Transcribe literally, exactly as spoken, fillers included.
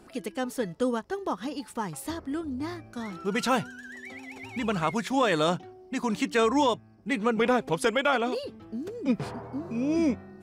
กิจกรรมส่วนตัวต้องบอกให้อีกฝ่ายทราบล่วงหน้าก่อนไม่ใช่นี่มันหาผู้ช่วยเหรอนี่คุณคิดจะรวบนี่มันไม่ได้ผมเซ็นไม่ได้แล้ว